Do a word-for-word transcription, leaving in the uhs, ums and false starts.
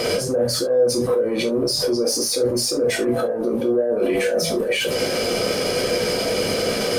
As next lands and Persians possess a certain symmetry called a duality transformation.